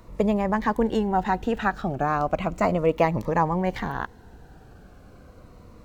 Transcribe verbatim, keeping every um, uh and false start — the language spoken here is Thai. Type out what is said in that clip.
เป็นยังไงบ้างคะคุณอิงมาพักที่พักของเราประทับใจในบริการของพวกเราบ้างไหมคะ